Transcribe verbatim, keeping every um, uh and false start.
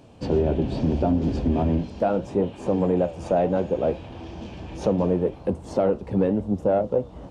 So they added some redundancy money. Guaranteed some money left aside now, but like some money that had started to come in from therapy.